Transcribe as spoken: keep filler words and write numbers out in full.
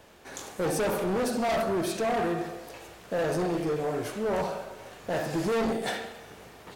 And so from this month we've started, as any good artist will, at the beginning,